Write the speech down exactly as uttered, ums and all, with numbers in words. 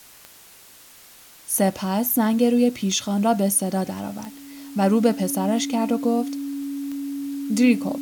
سپس زنگ روی پیشخوان را به صدا درآورد و رو به پسرش کرد و گفت: دریکو،